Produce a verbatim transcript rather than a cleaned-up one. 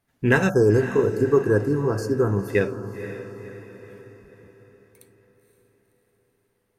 Nada de elenco o equipo creativo ha sido anunciado.